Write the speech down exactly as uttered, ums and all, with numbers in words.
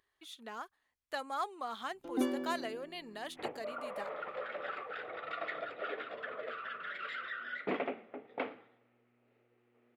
દેશના તમામ મહાન પુસ્તકાલયોને નષ્ટ કરી દીધાં.